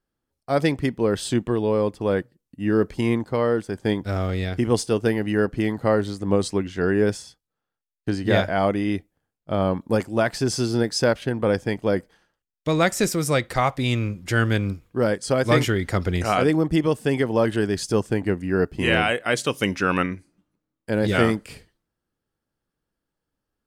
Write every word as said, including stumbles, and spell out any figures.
I think people are super loyal to like European cars. I think oh, yeah. people still think of European cars as the most luxurious because you got yeah. Audi. Um, like Lexus is an exception, but I think like. But Lexus was like copying German right. so I luxury think, companies. Uh, I think when people think of luxury, they still think of European. Yeah, I, I still think German. And I yeah. think